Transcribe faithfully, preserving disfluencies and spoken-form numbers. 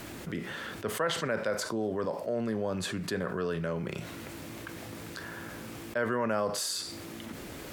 The freshmen at that school were the only ones who didn't really know me. Everyone else